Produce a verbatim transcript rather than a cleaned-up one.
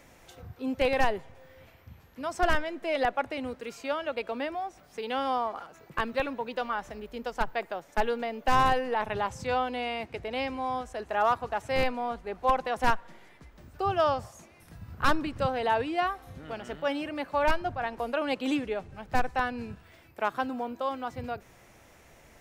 integral. No solamente en la parte de nutrición, lo que comemos, sino ampliarlo un poquito más en distintos aspectos. Salud mental, las relaciones que tenemos, el trabajo que hacemos, deporte, o sea, todos los ámbitos de la vida, uh-huh. bueno, se pueden ir mejorando para encontrar un equilibrio, no estar tan trabajando un montón, no haciendo